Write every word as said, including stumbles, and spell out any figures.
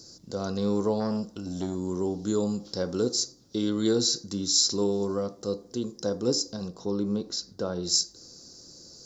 Daneuron, Neurobion tablets, Aerius Deslorellatine tablets, and Colimix Dice.